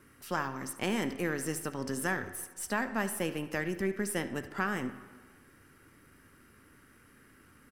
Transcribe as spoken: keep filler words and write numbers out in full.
flowers, and irresistible desserts. Start by saving thirty-three percent with Prime.